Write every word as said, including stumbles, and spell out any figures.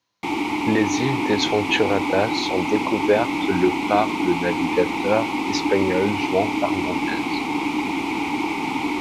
Les îles Desventuradas sont découvertes le par le navigateur espagnol Juan Fernández.